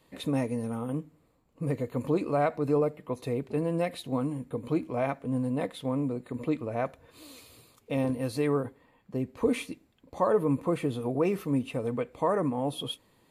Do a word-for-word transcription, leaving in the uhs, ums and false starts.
Next magnet on, make a complete lap with the electrical tape, then the next one, a complete lap, and then the next one with a complete lap. And as they were, they push, part of them pushes away from each other, but part of them also